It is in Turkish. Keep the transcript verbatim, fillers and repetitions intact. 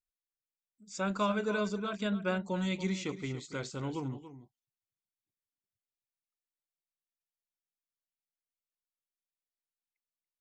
Sen kahveleri hazırlarken ben konuya giriş yapayım istersen, olur mu?